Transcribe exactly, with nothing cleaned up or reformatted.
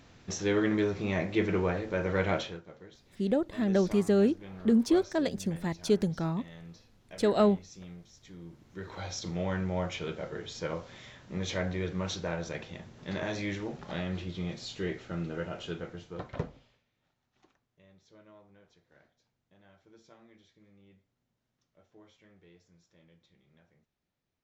Today we're going to be looking at Give It Away by the Red Hot Chili Peppers. Khí đốt hàng đầu thế giới đứng trước các lệnh trừng phạt chưa từng có. Châu Âu. Request more and more chili peppers, so I'm going to try to do as much of that as I can. And as usual, I am teaching it straight from the Red Hot Chili Peppers book. And so I know all the notes are correct. And uh, for this song, you're just going to need a four-string bass and standard tuning, nothing.